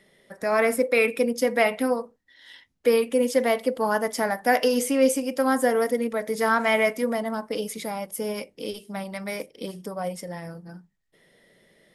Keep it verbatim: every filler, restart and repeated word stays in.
लगता है। और ऐसे पेड़ के नीचे बैठो, पेड़ के नीचे बैठ के बहुत अच्छा लगता है। एसी वेसी की तो वहां जरूरत ही नहीं पड़ती, जहां मैं रहती हूँ मैंने वहां पे एसी शायद से एक महीने में एक दो बार ही चलाया होगा।